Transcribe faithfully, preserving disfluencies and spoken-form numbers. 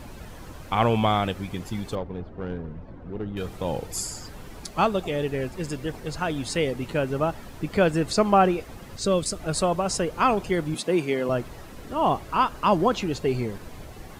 I don't mind if we continue talking as friends. What are your thoughts? I look at it as is the difference. It's how you say it, because if I because if somebody so if so if I say I don't care if you stay here, like no, I I want you to stay here.